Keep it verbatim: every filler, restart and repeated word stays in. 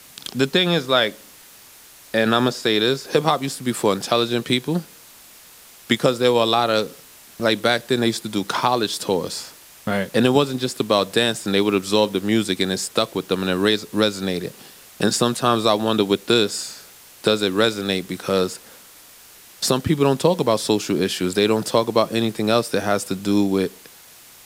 the thing is, like, and I'm going to say this, hip-hop used to be for intelligent people because there were a lot of, like, back then they used to do college tours. Right. And it wasn't just about dancing. They would absorb the music and it stuck with them and it res resonated. And sometimes I wonder with this, does it resonate? Because some people don't talk about social issues. They don't talk about anything else that has to do with